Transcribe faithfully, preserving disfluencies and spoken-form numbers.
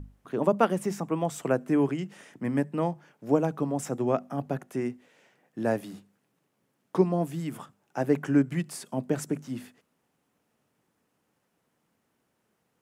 On ne va pas rester simplement sur la théorie, mais maintenant, voilà comment ça doit impacter la vie. Comment vivre avec le but en perspective?